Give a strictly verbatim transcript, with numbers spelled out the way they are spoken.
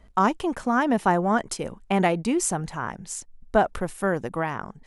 I can climb if I want to, and I do sometimes, but prefer the ground.